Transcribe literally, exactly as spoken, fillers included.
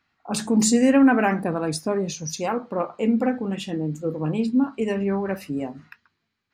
Es considera una branca de la història social però empra coneixements d'urbanisme i de geografia.